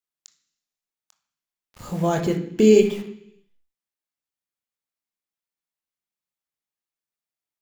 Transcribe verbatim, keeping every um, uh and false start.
Хватит петь!